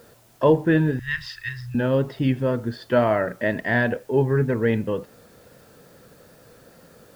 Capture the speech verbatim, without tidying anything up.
Open This Is No Tiva Gustar and add Over the Rainbow.